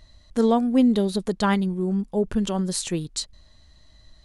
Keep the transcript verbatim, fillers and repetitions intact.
The long windows of the dining room opened on the street.